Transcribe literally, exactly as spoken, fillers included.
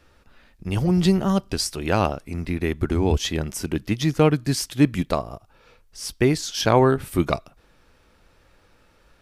日本人アーティストやインディーレーベルを支援するデジタルディストリビューター、スペースシャワーフガ。